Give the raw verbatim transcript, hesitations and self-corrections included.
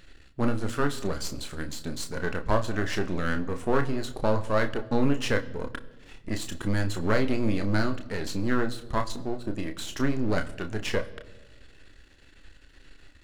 One of the first lessons, for instance, that a depositor should learn before he is qualified to own a checkbook is to commence writing the amount as near as possible to the extreme left of the check.